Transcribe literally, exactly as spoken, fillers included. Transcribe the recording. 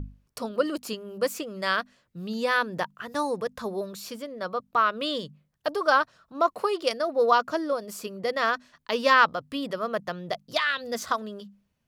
ꯊꯣꯡꯕ ꯂꯨꯆꯤꯡꯕꯁꯤꯡꯅ ꯃꯤꯌꯥꯝꯗ ꯑꯅꯧꯕ ꯊꯧꯑꯣꯡ ꯁꯤꯖꯤꯟꯅꯕ ꯄꯥꯝꯃꯤ ꯑꯗꯨꯒ ꯃꯈꯣꯏꯒꯤ ꯑꯅꯧꯕ ꯋꯥꯈꯜꯂꯣꯟꯁꯤꯡꯗꯅ ꯑꯌꯥꯕ ꯄꯤꯗꯕ ꯃꯇꯝꯗ ꯌꯥꯝꯅ ꯁꯥꯎꯅꯤꯡꯢ꯫